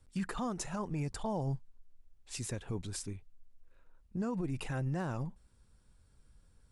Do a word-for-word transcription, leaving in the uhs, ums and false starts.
"You can't help me at all," she said hopelessly. "Nobody can now."